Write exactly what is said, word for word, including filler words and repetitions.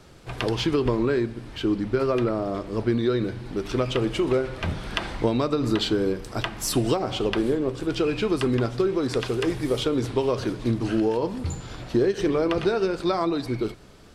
הראש עיוור בר לייב, כשהוא דיבר על רבינו יוינה בתחילת שערי תשובה, הוא עמד על זה שהצורה שרבינו יוינה מתחיל את שערי תשובה זה מן הטויבויס אשר הייתי והשם יסבורך עם ברואיו, כי איכין להם הדרך לעלו יזניתו.